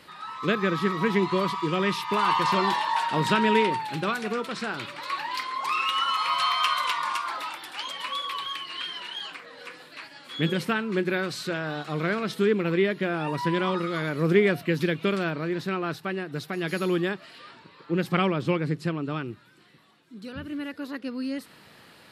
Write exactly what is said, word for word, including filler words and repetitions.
l'Edgar Regencós i l'Aleix Pla, que són els Amélie. Endavant, ja podeu passar. Mentrestant, mentre al darrere de l'estudi, m'agradaria que la senyora Olga Rodríguez, que és directora de Ràdio Nacional d'Espanya a Catalunya, unes paraules, Olga, si et sembla, endavant. Jo la primera cosa que vull és